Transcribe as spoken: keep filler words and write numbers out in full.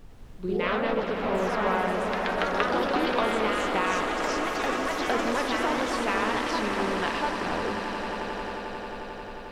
We now know what the cause was. I'll be honest that as much as I was sad to let her go,